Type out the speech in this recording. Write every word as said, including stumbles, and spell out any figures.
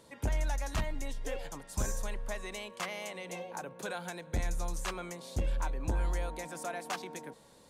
They playing like a landing strip. I'm a twenty twenty president candidate. I done put a hundred bands on Zimmerman shit. I been moving real gangster, so that's why she pick a